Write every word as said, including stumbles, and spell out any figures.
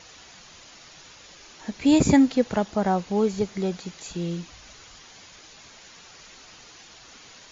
Песенки про паровозик для детей.